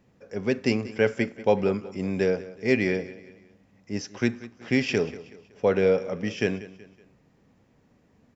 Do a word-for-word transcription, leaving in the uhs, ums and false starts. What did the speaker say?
Averting traffic problem in the area is crit- crucial for the ambition